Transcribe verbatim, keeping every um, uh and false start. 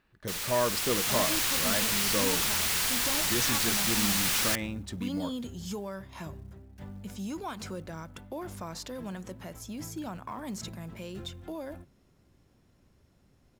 because carb is still a carb, right? So this is just getting you trained to be we more. We need your help. If you want to adopt or foster one of the pets you see on our Instagram page, or